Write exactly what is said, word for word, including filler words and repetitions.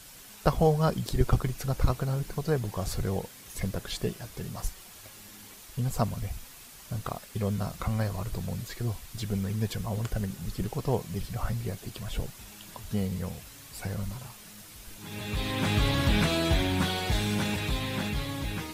た方が生きる確率が高くなるってことで、僕はそれを選択してやっております。皆さんもね、なんかいろんな考えはあると思うんですけど、自分の命を守るためにできることをできる範囲でやっていきましょう。ごきげんよう。さようなら。